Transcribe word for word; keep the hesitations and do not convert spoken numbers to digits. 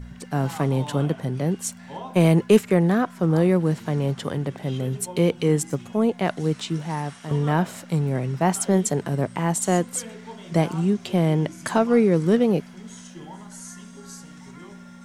of financial independence. And if you're not familiar with financial independence, it is the point at which you have enough in your investments and other assets that you can cover your living